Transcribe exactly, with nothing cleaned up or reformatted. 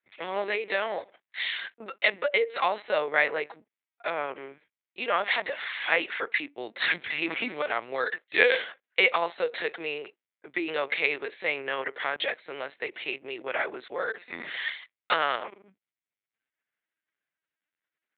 Oh, they don't. B and but it's also, right, like, um, you know, I've had to fight for people to pay me what I'm worth. It also took me being okay with saying no to projects unless they paid me what I was worth. Um